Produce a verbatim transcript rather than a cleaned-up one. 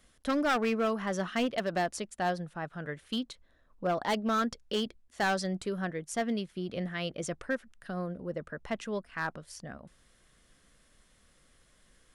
Tongariro has a height of about six thousand five hundred feet, while Egmont, eight thousand two hundred seventy feet in height, is a perfect cone with a perpetual cap of snow.